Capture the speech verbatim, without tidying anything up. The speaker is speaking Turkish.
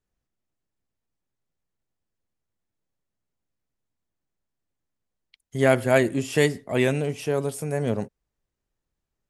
Ya hayır, üç şey yanına üç şey alırsın demiyorum.